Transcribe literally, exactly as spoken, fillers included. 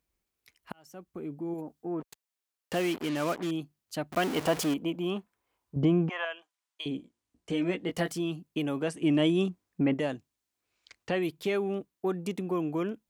Ha sappo e go'o Aut tawi ina waɗi cappanɗe tati e ɗiɗi, dingiral e temerɗe tati e nogas e nayi medal. Tawi kewu udditgol ngol